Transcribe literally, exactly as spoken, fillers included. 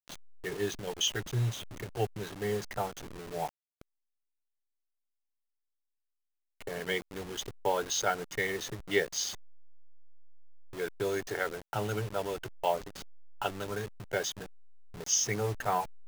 There is no restrictions. You can open as many accounts as you want. Can I make numerous deposits simultaneously? Yes. You have the ability to have an unlimited number of deposits, unlimited investment in a single account